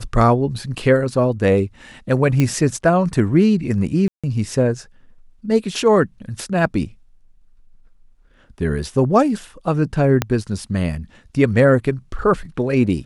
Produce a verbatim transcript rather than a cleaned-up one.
problems and cares all day, and when he sits down to read in the evening, he says, "Make it short and snappy." There is the wife of the tired businessman, the American perfect lady.